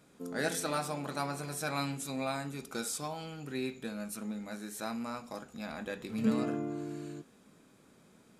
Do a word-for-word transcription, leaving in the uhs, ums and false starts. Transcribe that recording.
Akhirnya setelah song pertama selesai, langsung lanjut ke song break dengan strumming masih sama, chordnya ada di minor.